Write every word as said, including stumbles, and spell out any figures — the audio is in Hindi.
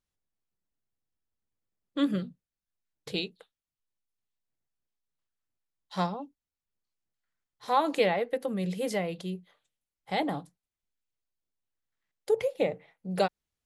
हम्म। ठीक। हाँ। हाँ, किराए पे तो मिल ही जाएगी। है ना? तो ठीक है।